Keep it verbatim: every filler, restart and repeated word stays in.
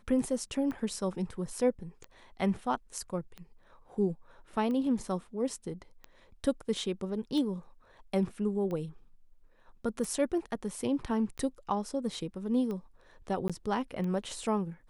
The princess turned herself into a serpent and fought the scorpion, who, finding himself worsted, took the shape of an eagle and flew away. But the serpent at the same time took also the shape of an eagle, that was black and much stronger,